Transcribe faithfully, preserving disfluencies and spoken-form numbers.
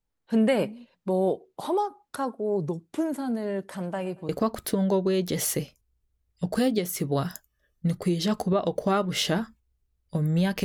근데 음. 뭐 험악하고 높은 산을 간다기보다 Ekwakutunga obwegyese. Okwegesibwa nikwijja kuba okwabusha omu myaka